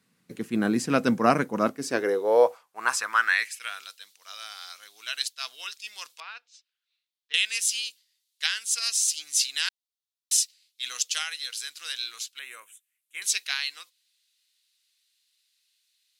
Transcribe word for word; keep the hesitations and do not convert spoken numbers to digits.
que finalice la temporada. Recordar que se agregó una semana extra a la temporada regular. Está Baltimore, Pats, Tennessee, Kansas, Cincinnati y los Chargers dentro de los playoffs. ¿Quién se cae? ¿No?